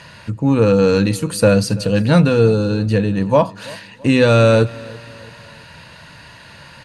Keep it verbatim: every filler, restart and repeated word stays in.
Du coup, heu, les souks, ça ça t'irait bien de d'y aller les voir et heu